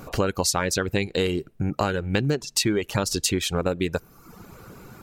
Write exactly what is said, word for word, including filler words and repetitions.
political science and everything, a an amendment to a constitution, whether that be the